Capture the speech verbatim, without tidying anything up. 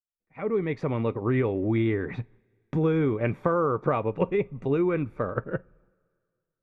How do we make someone look real weird? Blue and fur, probably. Blue and fur.